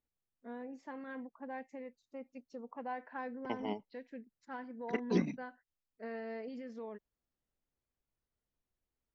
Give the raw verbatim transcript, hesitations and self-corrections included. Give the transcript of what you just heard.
Ee, insanlar bu kadar tereddüt ettikçe, bu kadar Hı hı. kaygılandıkça çocuk sahibi olmakta e, iyice zorlanıyor.